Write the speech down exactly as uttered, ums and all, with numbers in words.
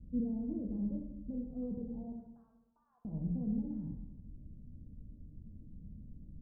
ทีแล้วผู้จัดการก็เป็นเออเป็นออกันตามป้าสองคนนั่นน่ะ